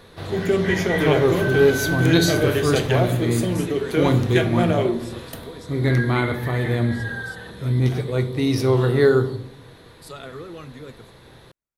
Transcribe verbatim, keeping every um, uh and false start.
Aucun pêcheur de la côte ne voudrait avaler sa gaffe sans le docteur Kermalao. We're going to modify them and make it like these over here.